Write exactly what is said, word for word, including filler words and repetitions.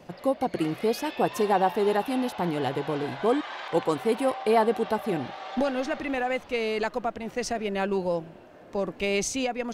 Copa Princesa coachega da Federación Española de Voleibol, o Concello e a Deputación. Bueno, es la primera vez que la Copa Princesa viene a Lugo, porque sí habíamos